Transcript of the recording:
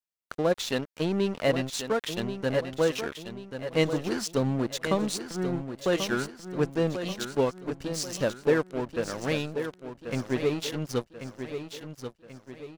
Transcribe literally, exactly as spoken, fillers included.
collection aiming at instruction than at pleasure, and the wisdom which comes through pleasure. Within each book, the pieces have therefore been arranged in gradations of